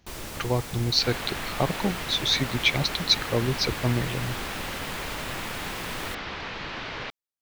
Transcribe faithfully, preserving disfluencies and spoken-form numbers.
У приватному секторі Харкова сусіди часто цікавляться панелями.